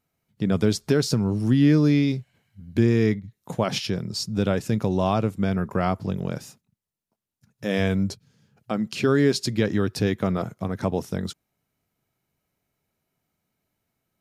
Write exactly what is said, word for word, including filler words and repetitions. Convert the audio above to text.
You know, there's there's some really big questions that I think a lot of men are grappling with. And I'm curious to get your take on a, on a couple of things.